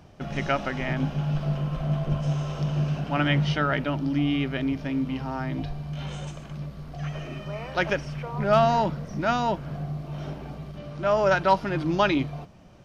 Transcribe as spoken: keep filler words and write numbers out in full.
to pick up again. Want to make sure I don't leave anything behind. Like that. No, no, no, that dolphin is money.